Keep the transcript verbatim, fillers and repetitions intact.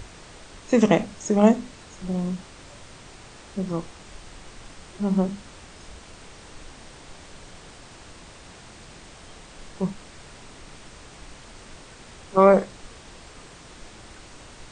C'est vrai, c'est vrai. C'est vrai. C'est bon. Mhm. Ouais.